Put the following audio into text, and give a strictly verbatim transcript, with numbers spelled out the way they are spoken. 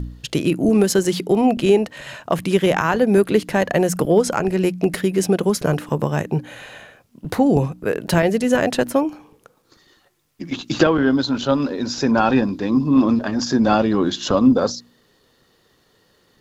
Die E U müsse sich umgehend auf die reale Möglichkeit eines groß angelegten Krieges mit Russland vorbereiten. Puh, teilen Sie diese Einschätzung? Ich, ich glaube, wir müssen schon in Szenarien denken und ein Szenario ist schon, dass